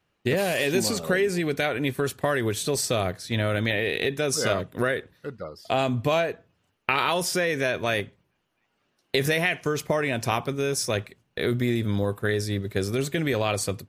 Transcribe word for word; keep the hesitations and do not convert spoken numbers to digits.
Yeah, flood. This is crazy without any first party, which still sucks. You know what I mean? It, it does yeah, suck, right? It does. Um, but I'll say that, like, if they had first party on top of this, like, it would be even more crazy because there's going to be a lot of stuff to